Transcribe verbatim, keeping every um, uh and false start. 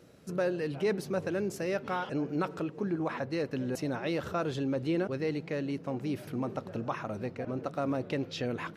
بالنسبة للجابس مثلا سيقع نقل كل الوحدات الصناعية خارج المدينة، وذلك لتنظيف منطقة البحر. هذاك منطقة ما كانتش